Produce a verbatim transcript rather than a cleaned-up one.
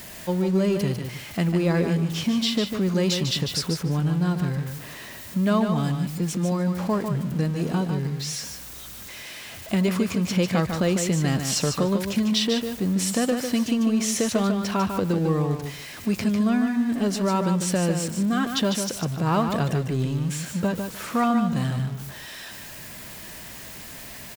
related, and we are in kinship relationships with one another. No one is more important than the others. And if we can take our place in that circle of kinship, instead of thinking we sit on top of the world, we can learn, as Robin says, not just about other beings, but from them.